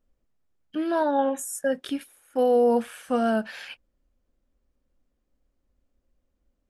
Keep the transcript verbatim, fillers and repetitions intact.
Nossa, que fofa.